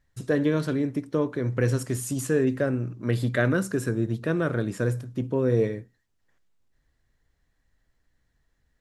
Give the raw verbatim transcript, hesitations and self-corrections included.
Si te han llegado a salir en TikTok empresas que sí se dedican, mexicanas, que se dedican a realizar este tipo de...